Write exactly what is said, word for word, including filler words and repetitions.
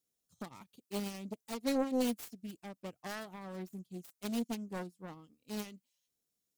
clock, and everyone needs to be up at all hours in case anything goes wrong. And